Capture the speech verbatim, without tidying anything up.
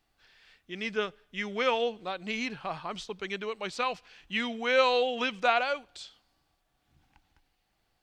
You need to, you will, not need, I'm slipping into it myself, you will live that out.